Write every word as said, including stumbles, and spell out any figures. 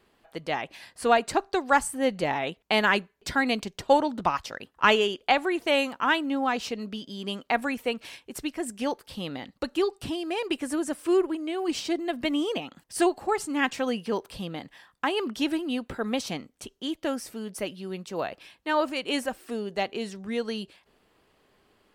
the day. So I took the rest of the day and I turned into total debauchery. I ate everything I knew I shouldn't be eating, everything. It's because guilt came in. But guilt came in because it was a food we knew we shouldn't have been eating. So of course, naturally, guilt came in. I am giving you permission to eat those foods that you enjoy. Now, if it is a food that is really